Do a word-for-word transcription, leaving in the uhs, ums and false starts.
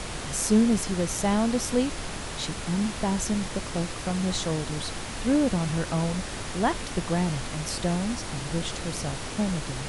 As soon as he was sound asleep, she unfastened the cloak from his shoulders, threw it on her own, left the granite and stones, and wished herself home again.